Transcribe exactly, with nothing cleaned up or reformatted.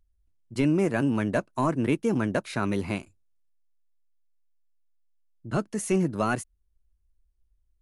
जिनमें रंग मंडप और नृत्य मंडप शामिल हैं। भक्त सिंह द्वार